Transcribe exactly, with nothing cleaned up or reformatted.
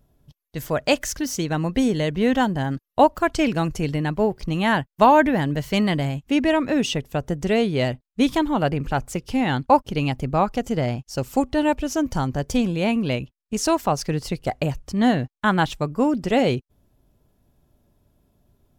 Du får exklusiva mobilerbjudanden och har tillgång till dina bokningar var du än befinner dig. Vi ber om ursäkt för att det dröjer. Vi kan hålla din plats i kön och ringa tillbaka till dig så fort en representant är tillgänglig. I så fall ska du trycka ett nu, annars var god dröj.